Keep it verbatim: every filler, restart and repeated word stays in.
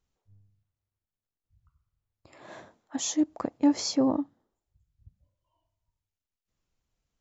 ошибка я все